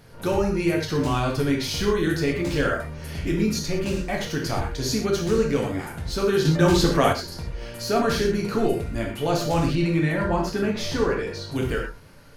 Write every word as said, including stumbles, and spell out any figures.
Going the extra mile to make sure you're taken care of. It means taking extra time to see what's really going on, so there's no surprises. Summer should be cool, and Plus One Heating and Air wants to make sure it is with their